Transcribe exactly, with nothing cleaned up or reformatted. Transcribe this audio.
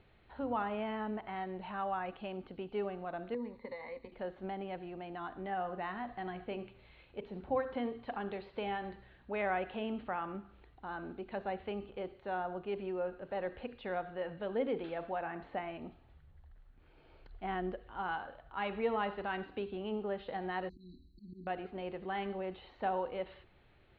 who I am and how I came to be doing what I'm doing today, because many of you may not know that, and I think it's important to understand where I came from, um, because I think it uh, will give you a, a better picture of the validity of what I'm saying. And uh, I realize that I'm speaking English, and that is everybody's native language, so if